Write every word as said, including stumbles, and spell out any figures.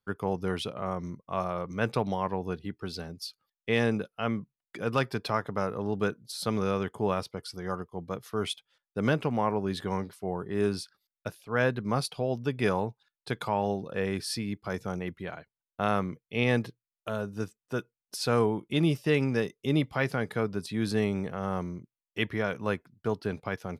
article, there's um, a mental model that he presents. And I'm, I'd like to talk about a little bit some of the other cool aspects of the article. But first, the mental model he's going for is a thread must hold the gill to call a C Python A P I. Um, and uh, the the so anything that any Python code that's using um, A P I, like built-in Python